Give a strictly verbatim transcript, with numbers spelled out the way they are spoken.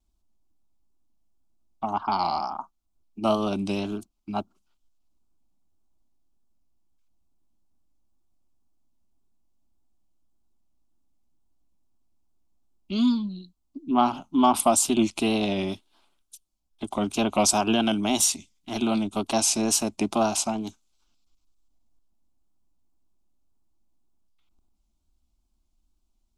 Ajá. No duende el... no- Mm, más, más fácil que, que cualquier cosa. Lionel Messi es el único que hace ese tipo de hazaña.